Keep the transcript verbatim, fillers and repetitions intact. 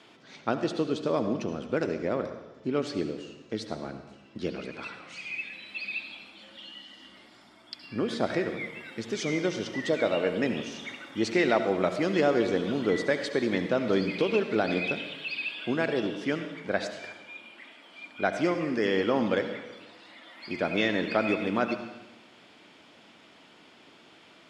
Antes todo estaba mucho más verde que ahora, y los cielos estaban llenos de pájaros. No exagero, este sonido se escucha cada vez menos, y es que la población de aves del mundo está experimentando en todo el planeta una reducción drástica. La acción del hombre y también el cambio climático